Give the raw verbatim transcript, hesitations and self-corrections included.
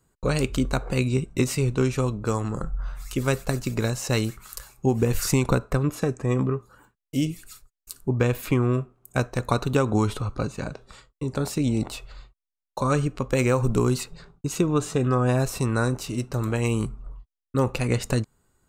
Corre aqui, tá? Pegue esses dois jogão, mano. Que vai estar tá de graça aí. O B F cinco até um de setembro. E o B F um até quatro de agosto, rapaziada. Então é o seguinte. Corre pra pegar os dois. E se você não é assinante e também não quer gastar